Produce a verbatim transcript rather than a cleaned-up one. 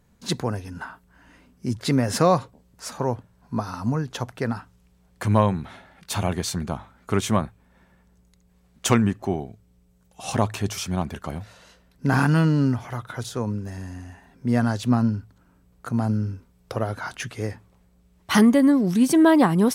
보내겠나. 이쯤에서 서로 마음을 접게나. 그 마음 잘 알겠습니다. 그렇지만 절 믿고 허락해 주시면 안 될까요? 나는 허락할 수 없네. 미안하지만 그만 돌아가 주게. 반대는 우리 집만이 아니었습니다.